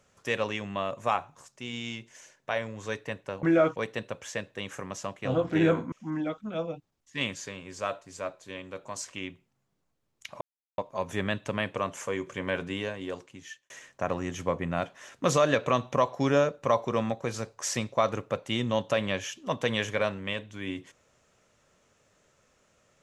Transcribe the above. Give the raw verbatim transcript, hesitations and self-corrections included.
ter ali uma, vá, reti pá, uns oitenta, Melhor, oitenta por cento da informação que ele me melhor, deu. melhor que nada. Sim, sim, exato, exato. E ainda consegui. O- Obviamente também, pronto, foi o primeiro dia e ele quis estar ali a desbobinar. Mas olha, pronto, procura, procura uma coisa que se enquadre para ti, não tenhas, não tenhas grande medo e